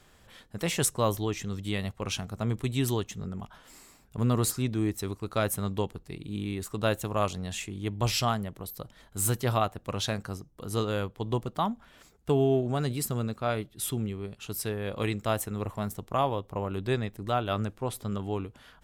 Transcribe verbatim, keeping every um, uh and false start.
Не те, що склад злочину в діяннях Порошенка, там і подій злочину нема. Воно розслідується, викликається на допити, і складається враження, що є бажання просто затягати Порошенка по допитам, то у мене дійсно виникають сумніви, що це орієнтація на верховенство права, права людини і так далі, а не просто на волю